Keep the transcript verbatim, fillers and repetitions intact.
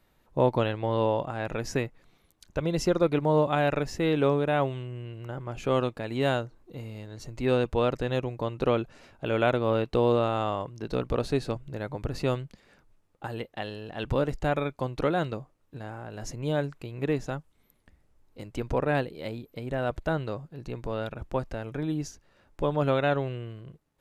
o con el modo A R C. También es cierto que el modo A R C logra un, una mayor calidad eh, en el sentido de poder tener un control a lo largo de, toda, de todo el proceso de la compresión, al, al, al poder estar controlando la, la señal que ingresa en tiempo real e, e ir adaptando el tiempo de respuesta del release. Podemos lograr un,